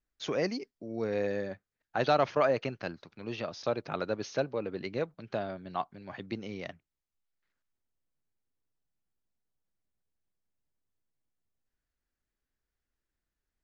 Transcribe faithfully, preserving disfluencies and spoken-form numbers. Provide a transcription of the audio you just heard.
سؤالي، وعايز اعرف رأيك انت، التكنولوجيا أثرت على ده بالسلب ولا بالإيجاب؟ وانت من ع- من محبين ايه يعني؟